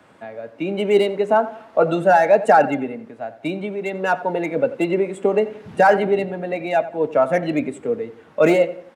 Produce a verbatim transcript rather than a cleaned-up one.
आएगा तीन GB RAM के साथ और दूसरा आएगा चार जीबी रैम के साथ। तीन जीबी रैम में आपको मिलेगी बत्तीस जीबी की स्टोरेज, चार जीबी रैम में मिलेगी आपको चौसठ जीबी की स्टोरेज। और ये